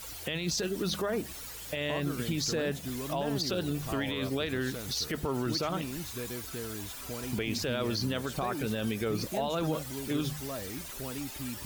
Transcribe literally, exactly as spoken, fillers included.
And he said it was great. And he said, all of a sudden, three days later, Skipper resigned. But he said, I was never talking to them. He goes, all I want, it was